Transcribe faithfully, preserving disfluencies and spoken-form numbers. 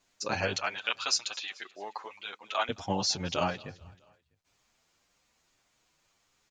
Es erhält eine repräsentative Urkunde und eine Bronzemedaille.